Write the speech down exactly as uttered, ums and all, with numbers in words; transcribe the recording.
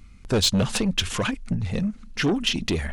There's nothing to frighten him, Georgie dear.